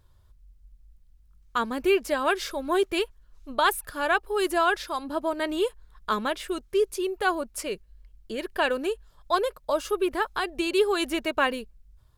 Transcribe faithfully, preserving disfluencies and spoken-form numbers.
আমাদের যাওয়ার সময়তে বাস খারাপ হয়ে যাওয়ার সম্ভাবনা নিয়ে আমার সত্যিই চিন্তা হচ্ছে। এর কারণে অনেক অসুবিধা আর দেরি হয়ে যেতে পারে।